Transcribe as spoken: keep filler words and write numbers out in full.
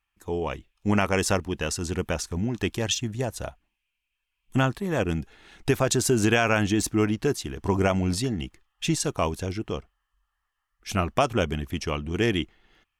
că o ai, una care s-ar putea să-ți răpească multe, chiar și viața. În al treilea rând, te face să-ți rearanjezi prioritățile, programul zilnic și să cauți ajutor. Și în al patrulea beneficiu al durerii,